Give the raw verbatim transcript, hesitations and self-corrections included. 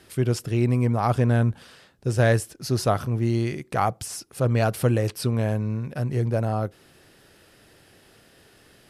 für das Training im Nachhinein. Das heißt, so Sachen wie, gab es vermehrt Verletzungen an irgendeiner